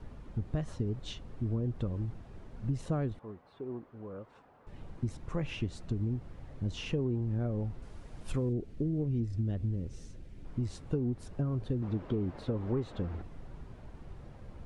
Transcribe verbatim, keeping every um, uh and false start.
The passage, he went on, besides for its own worth, is precious to me as showing how, through all his madness, his thoughts entered the gates of wisdom.